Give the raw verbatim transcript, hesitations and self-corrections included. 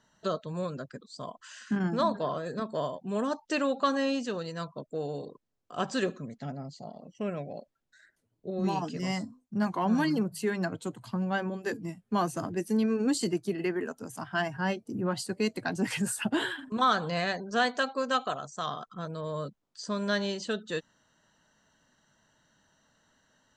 だと思うんだけどさ、うん。なんか、なんか、もらってるお金以上になんかこう、圧力みたいなさ、そういうのが多いまあね。気がすなんかある。んまりにもうん。強いならちょっと考えもんだよね。まあさ、別に無視できるレベルだったらさ、はいはいって言わしとけって感じだけどさ。まあね、在宅だからさ、あの、そんなにしょっちゅう